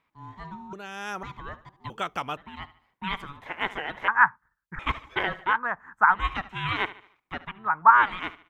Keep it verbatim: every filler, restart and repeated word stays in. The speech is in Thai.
นะผมก็กลับมาครั้งเลยสามทีหลังบ้าน